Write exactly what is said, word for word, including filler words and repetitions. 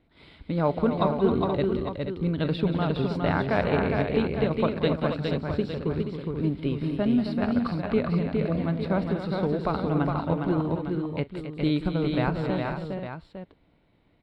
Men jeg har jo kun oplevet, at, at mine relationer er blevet stærkere af at dele det, og folk rent faktisk sætter pris på det. Men det er fandme svært at komme derhen, der, hvor man tør stille sig sårbar, når man har oplevet, at det ikke har været værdsat.